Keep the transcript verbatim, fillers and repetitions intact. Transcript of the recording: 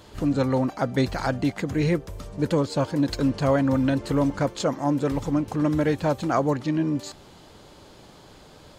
ዘለውን ዓበይቲ ዓዲ ክብሪ ይህብ ብተወሳኺ ንጥንታውያን ወነንትሎም ካብ ሰምዖም ዘለኹምን ኩሎም መሬታትን ኣቦርጅንን